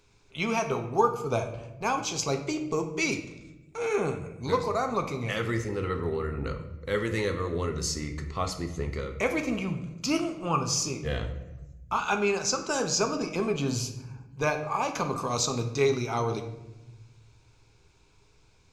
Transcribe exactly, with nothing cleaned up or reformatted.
You had to work for that. Now it's just like beep, boop, beep. Mm, look what I'm looking at. Everything that I've ever wanted to know. Everything I've ever wanted to see, could possibly think of. Everything you didn't want to see. Yeah. I, I mean, sometimes some of the images that I come across on a daily, hourly